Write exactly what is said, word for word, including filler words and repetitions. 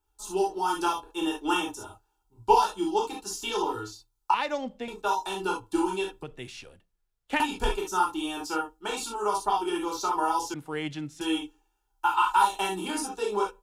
won't wind up in Atlanta. But you look at the Steelers, I don't think they'll end up doing it, but they should. Kenny Pickett's not the answer. Mason Rudolph's probably going to go somewhere else in free agency. I, I, and here's the thing with